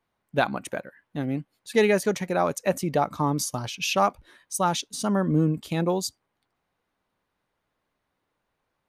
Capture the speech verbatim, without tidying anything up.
that much better. You know what I mean? So yeah, you guys go check it out. It's etsy.com slash shop slash summer moon candles.